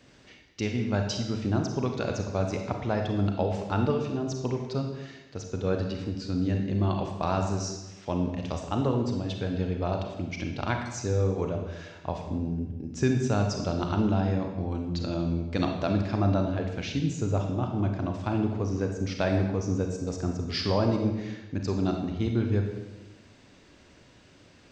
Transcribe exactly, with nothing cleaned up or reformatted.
Derivative Finanzprodukte, also quasi Ableitungen auf andere Finanzprodukte. Das bedeutet, die funktionieren immer auf Basis von etwas anderem, zum Beispiel ein Derivat auf eine bestimmte Aktie oder auf einen Zinssatz oder eine Anleihe. Und ähm, genau, damit kann man dann halt verschiedenste Sachen machen. Man kann auf fallende Kurse setzen, steigende Kurse setzen, das Ganze beschleunigen mit sogenannten Hebelwirkungen.